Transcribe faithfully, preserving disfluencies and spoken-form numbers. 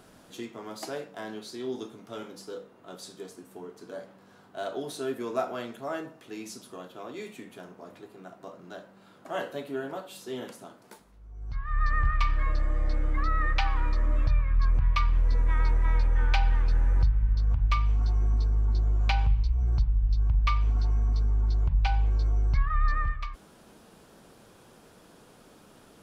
Cheap, I must say, and you'll see all the components that I've suggested for it today. Uh, also, if you're that way inclined, please subscribe to our YouTube channel by clicking that button there. Alright, thank you very much. See you next time.